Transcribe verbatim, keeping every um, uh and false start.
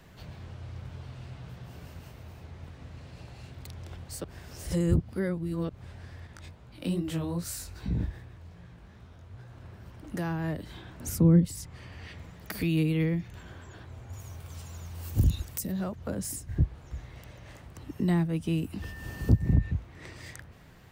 So where we were angels, God, source, creator, to help us navigate